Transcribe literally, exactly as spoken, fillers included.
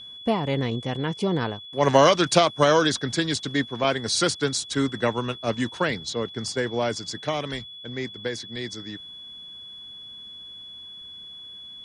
pe arena internațională. One of our other top priorities continues to be providing assistance to the government of Ukraine so it can stabilize its economy and meet the basic needs of the